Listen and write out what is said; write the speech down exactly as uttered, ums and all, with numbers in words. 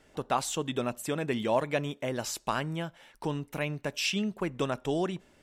Il tasso di donazione degli organi è la Spagna, con trentacinque donatori